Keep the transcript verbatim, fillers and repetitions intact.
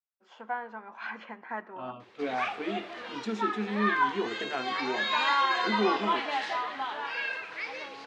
吃饭上面花钱太多了。啊，对啊，所以你就是就是因为你有了更大的欲望，如果我